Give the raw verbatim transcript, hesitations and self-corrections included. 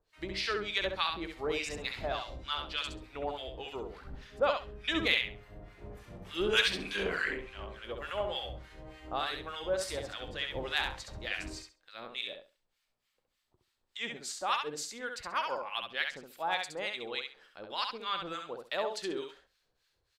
Be sure you get a copy of Raising Hell, not just normal Overlord. So, new game. Legendary. No, I'm gonna go for normal. Uh, Infernal Abyss, yes, I will take over that. Yes, because I don't need it. You can stop and steer tower objects and flags manually by locking onto them with L two